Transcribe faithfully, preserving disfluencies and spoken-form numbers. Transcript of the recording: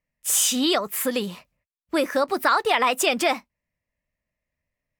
岂有此理！为何不早点来见朕？